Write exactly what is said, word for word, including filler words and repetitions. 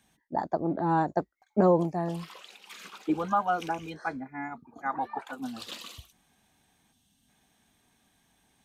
đã tập tập đồn từ thì muốn mong đang miên phanh nhà ha cao một cục thân này